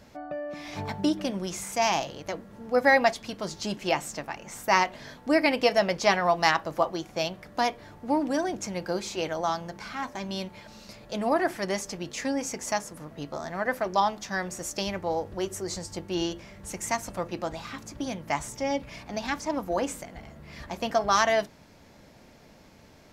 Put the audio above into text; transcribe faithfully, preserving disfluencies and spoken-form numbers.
At Beacon, we say that we're very much people's G P S device, that we're going to give them a general map of what we think, but we're willing to negotiate along the path. I mean, in order for this to be truly successful for people, in order for long-term sustainable weight solutions to be successful for people, they have to be invested and they have to have a voice in it. I think a lot of